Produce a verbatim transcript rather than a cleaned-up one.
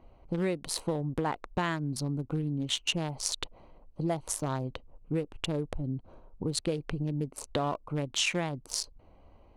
The ribs form black bands on the greenish chest. The left side, ripped open, was gaping amidst dark red shreds.